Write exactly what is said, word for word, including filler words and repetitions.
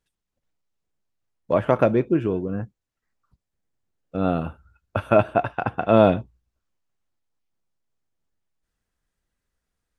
Eu acho que eu acabei com o jogo, né? Ah. Ah.